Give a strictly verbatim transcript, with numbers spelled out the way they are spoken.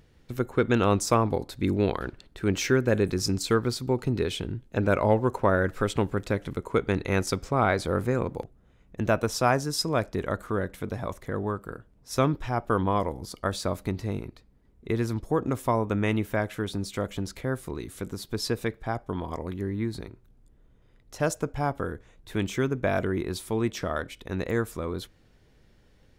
of equipment ensemble to be worn to ensure that it is in serviceable condition and that all required personal protective equipment and supplies are available, and that the sizes selected are correct for the healthcare worker. Some P A P R models are self-contained. It is important to follow the manufacturer's instructions carefully for the specific P A P R model you're using. Test the P A P R to ensure the battery is fully charged and the airflow is